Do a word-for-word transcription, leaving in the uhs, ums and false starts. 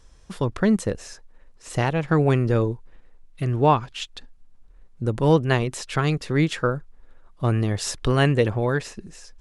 The beautiful princess sat at her window and watched the bold knights trying to reach her on their splendid horses.